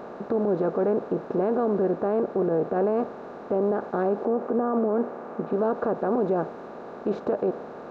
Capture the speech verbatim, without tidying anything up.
तूं म्हजे कडेन इतलें गंभीरतायेन उलयतालें तेन्ना आयकूंक ना म्हूण जिवाक खाता म्हज्या. इश्ट एक.